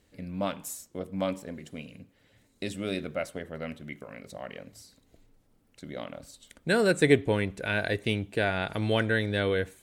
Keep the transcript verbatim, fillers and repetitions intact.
in months, with months in between, is really the best way for them to be growing this audience, to be honest. No, that's a good point. Uh, I think uh, I'm wondering, though, if